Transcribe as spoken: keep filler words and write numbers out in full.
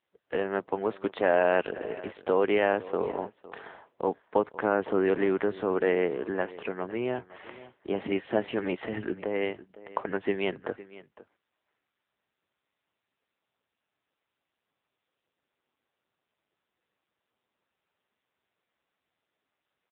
eh, me pongo a escuchar eh, historias o, o podcasts, audiolibros sobre la astronomía y así sacio mi sed de conocimiento.